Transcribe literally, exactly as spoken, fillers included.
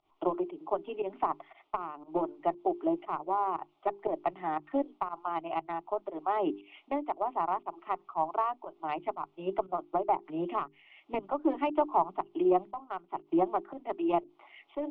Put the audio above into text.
รวมไปถึงคนที่เลี้ยงสัตว์ต่างบ่นกันปุบเลยค่ะว่าจะเกิดปัญหาขึ้นตามมาในอนาคตหรือไม่เนื่องจากว่าสาระสำคัญของร่างกฎหมายฉบับนี้กำหนดไว้แบบนี้ค่ะหนึ่งก็คือให้เจ้าของสัตว์เลี้ยงต้องนำสัตว์เลี้ยงมาขึ้นทะเบียนซึ่ง